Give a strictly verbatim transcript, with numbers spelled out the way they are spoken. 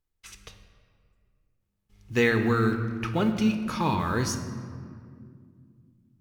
There were twenty cars